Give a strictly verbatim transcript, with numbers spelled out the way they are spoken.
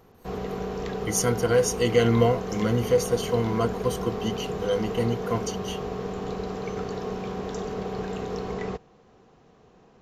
Il s'intéresse également aux manifestations macroscopiques de la mécanique quantique.